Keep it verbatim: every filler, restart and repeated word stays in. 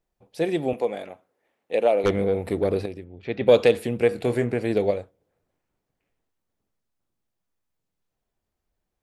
Serie T V un po' meno. È raro che, mi, che guardo serie T V. Cioè, tipo a te il film pref- tuo film preferito qual è?